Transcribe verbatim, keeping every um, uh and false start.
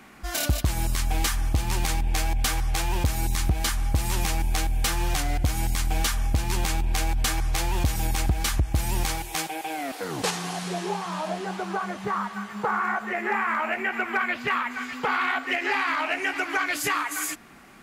Bob the loud, another rocket shot. Bob the loud, another rocket shot.